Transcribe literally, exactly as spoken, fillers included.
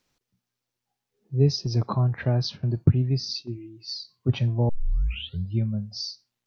This is a contrast from the previous series, which involved humans.